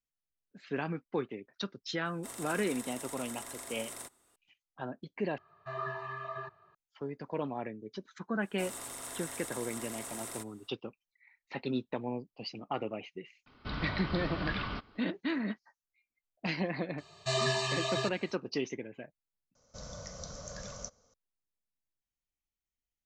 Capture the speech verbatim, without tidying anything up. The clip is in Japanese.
スラムっぽいというか、ちょっと治安悪いみたいなところになってて、あの、いくら、そういうところもあるんで、ちょっとそこだけ気をつけた方がいいんじゃないかなと思うんで、ちょっと先に言ったものとしてのアドバイスです。そこだけちょっと注意してください。